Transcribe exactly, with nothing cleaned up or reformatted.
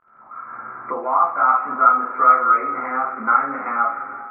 The loft options on this driver are eight and a half, nine and a half,